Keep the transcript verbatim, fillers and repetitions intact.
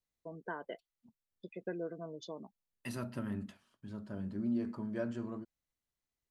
scontate, perché per loro non lo sono. Esattamente, esattamente. Quindi ecco, un viaggio proprio